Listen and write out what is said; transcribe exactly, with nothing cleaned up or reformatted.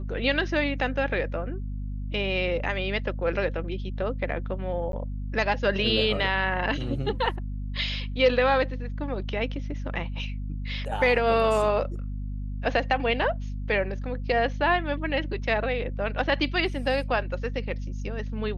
yo no soy tanto de reggaetón. Eh, a mí me tocó el reggaetón viejito, que era como la El mejor. gasolina. Ujú. Y el de a veces es como que, ay, ¿qué es eso? Eh. Ah, ¿cómo así? Pero, o sea, están buenos, pero no es como que, ay, me voy a poner a escuchar reggaetón. O sea, tipo, yo siento que cuando haces ejercicio es muy